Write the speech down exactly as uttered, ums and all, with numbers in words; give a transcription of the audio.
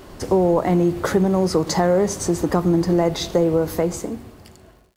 Or any criminals or terrorists, as the government alleged they were facing?